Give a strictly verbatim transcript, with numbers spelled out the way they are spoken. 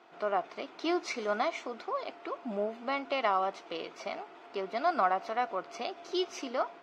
তো রাত্রে কেউ ছিল না, শুধু একটু মুভমেন্টের আওয়াজ পেয়েছেন, কেউ যেন নড়াচড়া করছে। কি ছিল